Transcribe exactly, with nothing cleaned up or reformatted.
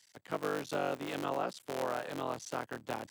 covers uh, the M L S for uh, M L S soccer dot